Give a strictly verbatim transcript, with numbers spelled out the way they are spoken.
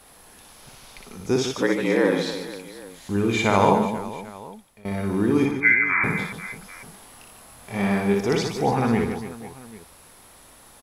This creek here is really shallow and really and if there's a four hundred meter